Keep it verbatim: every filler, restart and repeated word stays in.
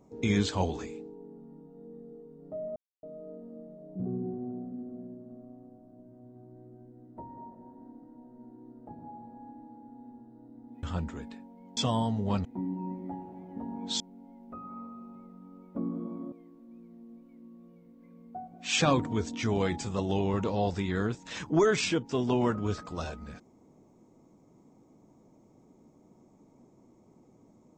is holy. Hundred. Psalm one. Shout with joy to the Lord, all the earth. Worship the Lord with gladness.